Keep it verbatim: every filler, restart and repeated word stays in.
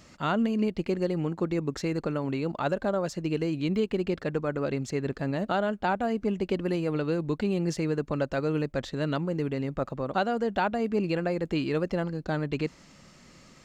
ஆன்லைன்லேயே டிக்கெட்களை முன்கூட்டியே புக் செய்து கொள்ள முடியும். அதற்கான வசதிகளை இந்திய கிரிக்கெட் கட்டுப்பாட்டு வாரியம் செய்திருக்காங்க. ஆனால் டாடா ஐபிஎல் டிக்கெட் விலை எவ்வளவு, புக்கிங் எங்கு செய்வது போன்ற தகவல்களை பற்றி தான் நம்ம இந்த வீடியோலையும் பார்க்க போறோம். அதாவது டாடா ஐபிஎல் இரண்டாயிரத்தி இருபத்தி நான்குக்கான டிக்கெட்